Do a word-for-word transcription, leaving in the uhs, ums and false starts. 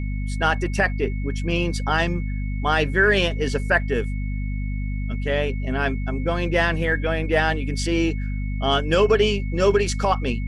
It's not detected, which means I'm my variant is effective. Okay, and I'm I'm going down here, going down. You can see uh, nobody nobody's caught me.